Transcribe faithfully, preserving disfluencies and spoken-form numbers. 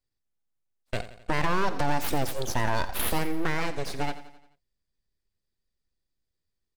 Però devo essere sincero, se mai deciderò